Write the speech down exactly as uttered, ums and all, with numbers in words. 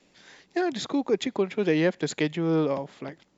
ya the school got actually control that you have to schedule of like